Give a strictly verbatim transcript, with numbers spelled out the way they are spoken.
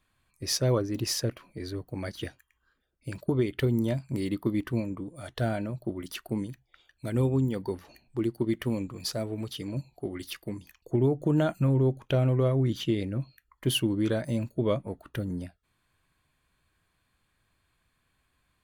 Essaawa ziri ssatu ez'oku makya. Enkuba etonnya ng'eri ku bitundu ataano ku buli kikumi nga n'obunnyogovu buli ku bitundu nsanvu mu kimu ku buli kikumi. Ku Lwokuna n'Olwokutaano lwa wiiki eno tusuubira enkuba okutonnya.